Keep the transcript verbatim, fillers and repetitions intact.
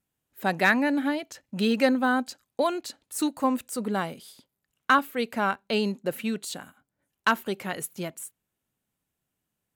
Vergangenheit, Gegenwart und Zukunft zugleich. Africa ain't the future. Afrika ist jetzt.